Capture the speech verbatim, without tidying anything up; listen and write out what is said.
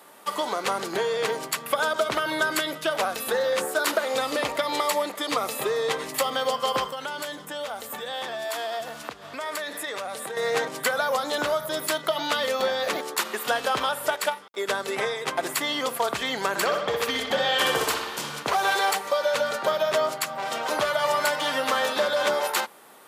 Kuma mame, faba mamna mente wase, sambeng na menka ma wonti mase, fame boko boko na mente wase, na mente wase. Girl, I want you know since you come my way, it's like a massacre in my head. I see you for dream, I know if you dead. What I know, what I know, what I know. Girl, I wanna give you my love.